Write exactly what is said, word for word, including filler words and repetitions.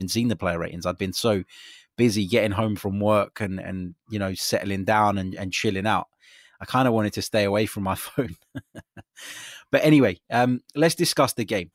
seen the player ratings. I'd been so busy getting home from work and, and you know, settling down and, and chilling out. I kind of wanted to stay away from my phone. But anyway, um, let's discuss the game.